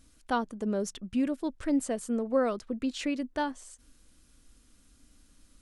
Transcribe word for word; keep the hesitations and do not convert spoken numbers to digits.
thought that the most beautiful princess in the world would be treated thus.